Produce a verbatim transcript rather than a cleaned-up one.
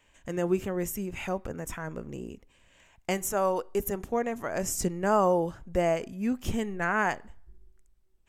and that we can receive help in the time of need. And so it's important for us to know that you cannot